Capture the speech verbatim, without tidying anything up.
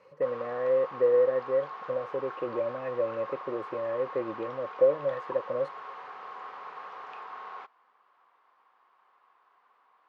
Terminé de, de ver ayer una serie que llama El Gabinete de Curiosidades de Guillermo Tell, no sé si la conozco.